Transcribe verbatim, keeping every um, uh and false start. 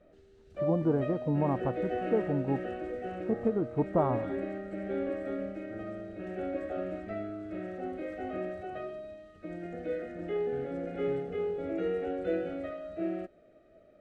직원들에게 공무원 아파트 특별 공급 혜택을 줬다.